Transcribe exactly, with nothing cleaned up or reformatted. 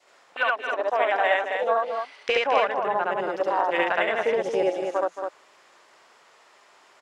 Det tar inte många minuter här, utan det är en fyra